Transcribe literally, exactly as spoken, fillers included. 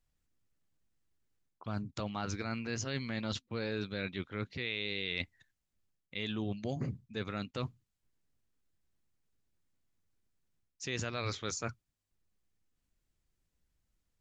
Cuanto más grande soy, menos puedes ver. Yo creo que el humo, de pronto. Sí, esa es la respuesta.